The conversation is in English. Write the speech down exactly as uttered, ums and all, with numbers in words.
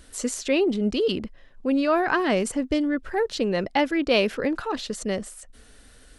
'Tis strange indeed, when your eyes have been reproaching them every day for incautiousness.